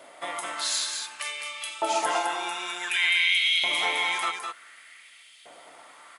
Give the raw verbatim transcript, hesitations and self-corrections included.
Surely